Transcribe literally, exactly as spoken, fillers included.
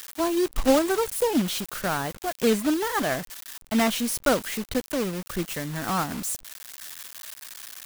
"Why, you poor little thing!" she cried. "What is the matter?" And as she spoke she took the little creature in her arms.